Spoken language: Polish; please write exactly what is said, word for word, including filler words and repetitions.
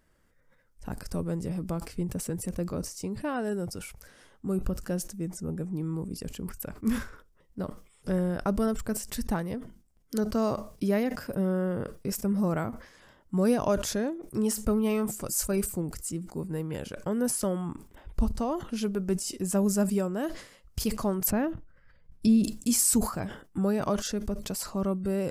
Tak, to będzie chyba kwintesencja tego odcinka, ale no cóż, mój podcast, więc mogę w nim mówić o czym chcę. No, yy, albo na przykład czytanie. No to ja jak yy, jestem chora, moje oczy nie spełniają f- swojej funkcji w głównej mierze. One są po to, żeby być załzawione, piekące i, i suche. Moje oczy podczas choroby